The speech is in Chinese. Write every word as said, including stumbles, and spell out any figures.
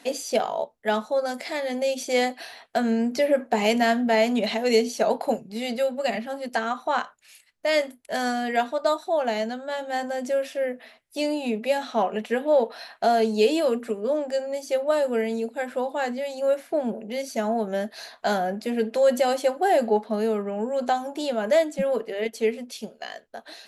还小，然后呢，看着那些，嗯，就是白男白女，还有点小恐惧，就不敢上去搭话。但嗯、呃然后到后来呢，慢慢的就是英语变好了之后，呃，也有主动跟那些外国人一块儿说话，就是因为父母就想我们，呃，就是多交一些外国朋友，融入当地嘛。但其实我觉得其实是挺难的。